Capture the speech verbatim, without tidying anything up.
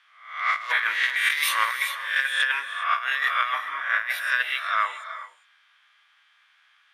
alle Lampen gleichzeitig auf.